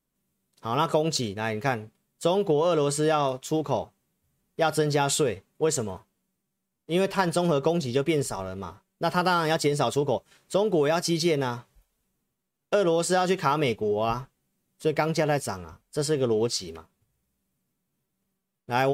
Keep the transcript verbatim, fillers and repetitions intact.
好，那供给来，你看中国、俄罗斯要出口，要增加税，为什么？因为碳中和供给就变少了嘛，那它当然要减少出口。中国要基建啊，俄罗斯要去卡美国啊，所以钢价在涨啊，这是一个逻辑嘛。来，